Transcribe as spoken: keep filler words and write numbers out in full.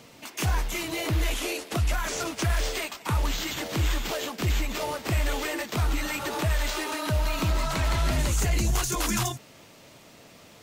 Packing in the heat, but car so drastic. I was just a piece of puzzle, picking, going panoramic, populate the palace, living lonely in the dreaded panic. Said he was a real